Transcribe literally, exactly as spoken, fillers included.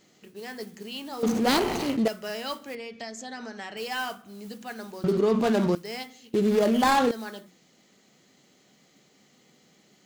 அந்த கிரீன் ஹவுஸ்ல இந்த பயோ பிரெடேட்டர்ஸை நம்ம நிறைய இது பண்ணும்போது க்ரோ பண்ணும்போது இது எல்லா விதமான